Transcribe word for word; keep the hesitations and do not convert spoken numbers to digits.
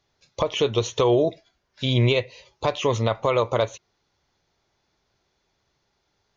Podszedł do stołu i, nie patrząc na pole operacyjne,